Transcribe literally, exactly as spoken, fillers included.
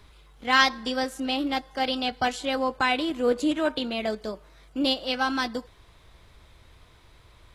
રાત દિવસ મહેનત કરીને પરસેવો પાડી રોજી રોટી મેળવતો ને એવામાં દુઃખ